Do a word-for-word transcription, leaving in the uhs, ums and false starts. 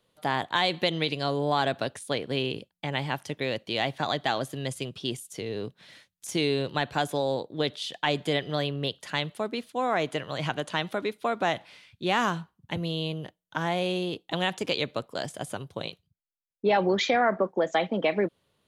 that. I've been reading a lot of books lately, and I have to agree with you. I felt like that was a missing piece to to my puzzle, which I didn't really make time for before, or I didn't really have the time for before. But yeah, I mean, I, I'm going to have to get your book list at some point. Yeah, we'll share our book list. I think everybody